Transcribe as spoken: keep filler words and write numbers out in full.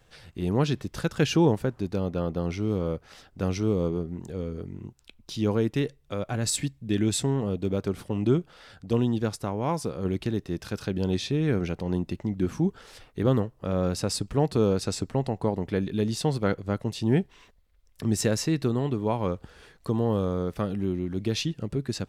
Et moi, j'étais très très chaud en fait d'un, d'un, d'un jeu, euh, d'un jeu euh, euh, qui aurait été euh, à la suite des leçons euh, de Battlefront deux dans l'univers Star Wars, euh, lequel était très très bien léché. Euh, j'attendais une technique de fou. Et ben non, euh, ça se plante, euh, ça se plante encore. Donc la, la licence va, va continuer. Mais c'est assez étonnant de voir euh, comment, enfin, euh, le, le gâchis un peu que ça